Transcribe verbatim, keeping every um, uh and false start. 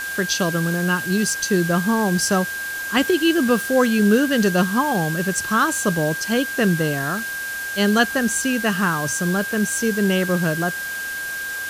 for children when they're not used to the home. So I think even before you move into the home, if it's possible, take them there and let them see the house and let them see the neighborhood. Let